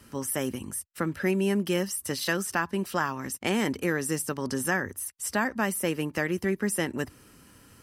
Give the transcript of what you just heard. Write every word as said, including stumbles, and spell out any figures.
full savings. From premium gifts to show-stopping flowers and irresistible desserts, start by saving thirty-three percent with